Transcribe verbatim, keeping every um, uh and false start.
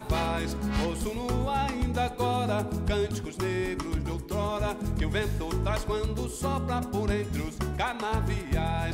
paz. Ouço no ainda agora cânticos negros de outrora, que o vento traz quando sopra por entre os canaviais.